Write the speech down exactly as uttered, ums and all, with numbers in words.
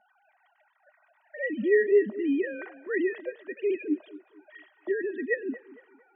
And here is the uh, reunification. Here it is again.